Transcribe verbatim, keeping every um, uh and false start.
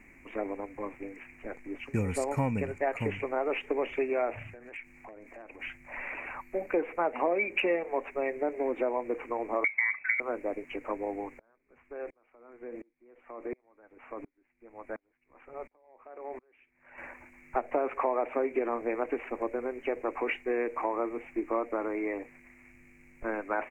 زبانم باز نمیشه کرد دیگه، چون ممکنه درکش رو نداشته باشه یا سنش پایین تر باشه. اون قسمت هایی که مطمئنا نوجوان بتونه اونها رو من در این کتاب آوردم، مثل مثلا زندگی ساده مدرس، ساده زیستی مدرس که مثلا تا آخر عمرش حتی از کاغذهای گران قیمت استفاده نمی‌کرد و پشت کاغذ و سیگار برای مصرف